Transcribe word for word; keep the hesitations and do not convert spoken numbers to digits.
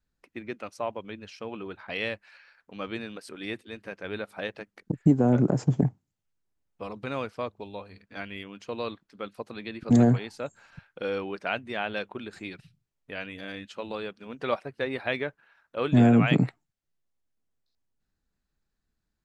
كتير جدا صعبة بين الشغل والحياة، وما بين المسؤوليات اللي انت هتقابلها في حياتك. أكيد آه، للأسف يعني. فربنا يوفقك والله يعني، وان شاء الله تبقى الفتره اللي جايه دي فتره يا كويسه، آه، وتعدي على كل خير. يعني آه، ان شاء الله يا ابني، وانت لو احتجت اي حاجه قول لي يا انا رب. معاك.